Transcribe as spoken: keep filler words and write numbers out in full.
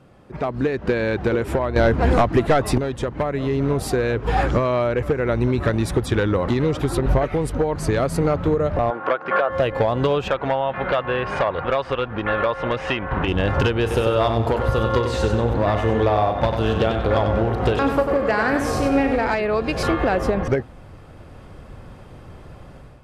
Tablete, telefoane, aplicații noi ce apar, ei nu se uh, referă la nimic în discuțiile lor. Ei nu știu să-mi fac un sport, să iasă în natură. Am practicat taekwondo și acum am apucat de sală. Vreau să arăt bine, vreau să mă simt bine. Trebuie să am un corp sănătos și să nu ajung la patruzeci de ani că am burtă. Am făcut dans și merg la aerobic și îmi place. De